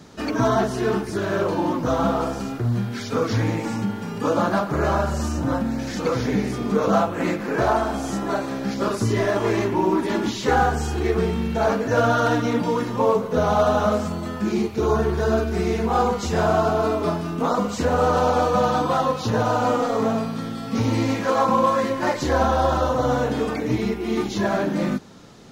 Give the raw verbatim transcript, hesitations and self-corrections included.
На сердце у нас, что жизнь была напрасна, что жизнь была прекрасна, что все мы будем счастливы, когда-нибудь Бог даст. И только ты молчала, молчала, молчала, и головой качала любви печальных.